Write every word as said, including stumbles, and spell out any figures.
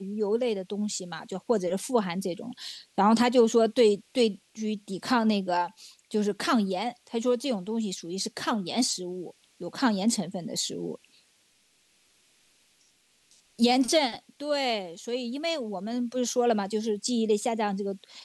鱼油类的东西嘛，就或者是富含这种，然后他就说对对于抵抗那个就是抗炎，他说这种东西属于是抗炎食物，有抗炎成分的食物。炎症，对，所以因为我们不是说了嘛，就是记忆力下降这个